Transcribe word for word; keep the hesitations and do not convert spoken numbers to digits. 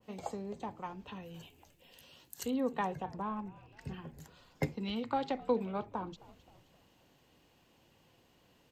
ไปซื้อจากร้านไทยที่อยู่ไกลจากบ้านนะคะทีนี้ก็จะปรุงรสตาม